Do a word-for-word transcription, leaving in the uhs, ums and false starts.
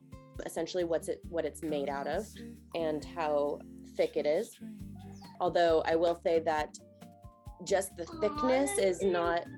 essentially what's it, what it's made out of and how thick it is. Although I will say that just the thickness is not